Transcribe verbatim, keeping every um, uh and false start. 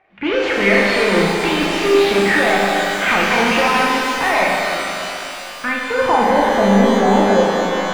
别处人士第七时刻，海滩庄二。I think I'll go for